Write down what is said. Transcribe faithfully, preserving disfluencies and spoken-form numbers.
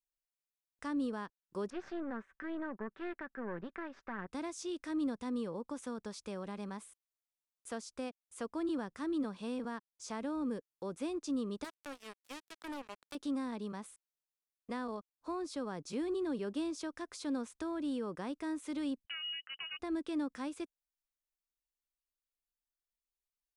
神は、ご自身の救いのご計画を理解した新しい神の民を起こそうとしておられます。そして、そこには神の平和、シャロームを全地に満たすという究極の目的があります。なお、本書はじゅうにの預言書各書のストーリーを概観する一般向けの解説